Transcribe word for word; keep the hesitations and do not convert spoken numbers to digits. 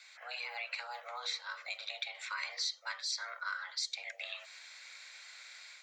We have recovered most of the deleted files, but some are still being